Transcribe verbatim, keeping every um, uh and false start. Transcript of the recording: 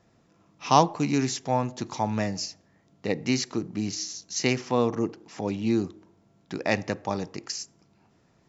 how could you respond to comments that this could be safer route for you to enter politics